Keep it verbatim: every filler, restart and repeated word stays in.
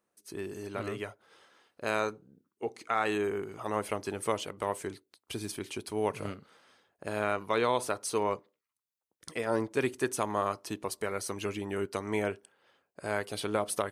i La Liga. Mm. Eh, och är ju, han har ju framtiden för sig. Bara fyllt, precis fyllt tjugotvå år tror jag. Mm. Eh, vad jag har sett så är han inte riktigt samma typ av spelare som Jorginho, utan mer eh, kanske löpstark